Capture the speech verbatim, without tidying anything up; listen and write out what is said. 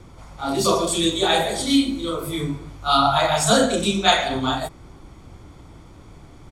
uh, this opportunity, I've actually, you know, if you, uh, I, I started thinking back, you know, my